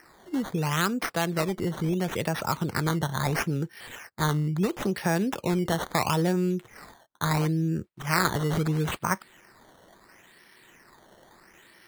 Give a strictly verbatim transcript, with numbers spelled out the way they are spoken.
es lernt, dann werdet ihr sehen, dass ihr das auch in anderen Bereichen ähm, nutzen könnt und dass vor allem ein, ja, also so dieses Wachstum